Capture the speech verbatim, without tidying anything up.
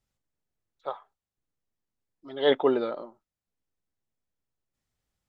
صح. من غير كل ده اه.